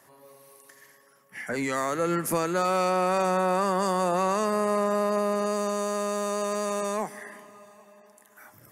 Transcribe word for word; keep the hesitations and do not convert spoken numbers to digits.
حي على الفلاح.